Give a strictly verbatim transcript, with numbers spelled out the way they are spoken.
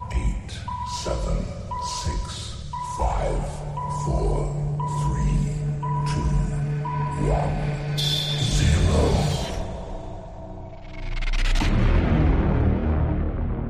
Eight, seven, six, five, four, three, two, one, zero.